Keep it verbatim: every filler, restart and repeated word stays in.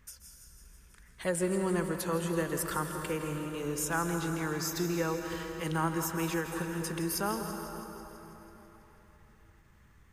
Has anyone ever told you that it's complicating a sound engineer, a studio, and all this major equipment to do so?